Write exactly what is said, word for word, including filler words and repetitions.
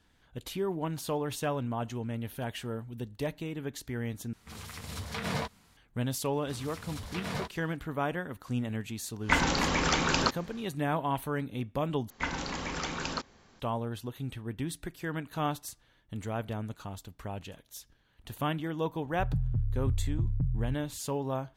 a Tier one solar cell and module manufacturer with a decade of experience in ReneSola is your complete procurement provider of clean energy solutions. The company is now offering a bundled dollars looking to reduce procurement costs and drive down the cost of projects. To find your local rep, go to Renesola